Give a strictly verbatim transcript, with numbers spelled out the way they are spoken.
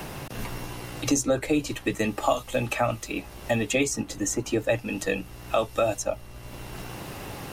It is located within Parkland County and adjacent to the city of Edmonton, Alberta.